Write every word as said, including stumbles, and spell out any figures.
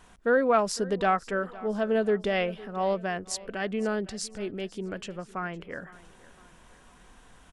Very well, said the doctor. We'll have another day, at all events, but I do not anticipate making much of a find here.